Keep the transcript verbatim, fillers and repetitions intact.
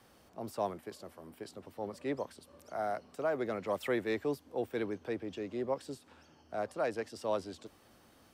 I'm Simon Fitzner from Fitzner Performance Gearboxes. Uh, today we're going to drive three vehicles, all fitted with P P G gearboxes. Uh, today's exercise is to